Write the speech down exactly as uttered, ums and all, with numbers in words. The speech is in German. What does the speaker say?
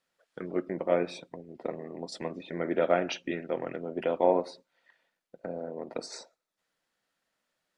im Rückenbereich und dann musste man sich immer wieder reinspielen, war man immer wieder raus. Äh, und das